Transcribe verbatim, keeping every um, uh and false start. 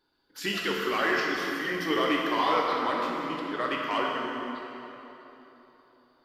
Verzicht auf Fleisch ist vielen zu radikal, an manchen nicht radikal genug.